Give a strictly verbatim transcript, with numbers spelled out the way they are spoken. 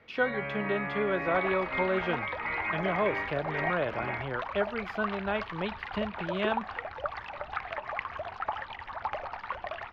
The show you're tuned into is Audio Collision. I'm your host, Cadmium Red. I'm here every Sunday night from eight to ten p.m.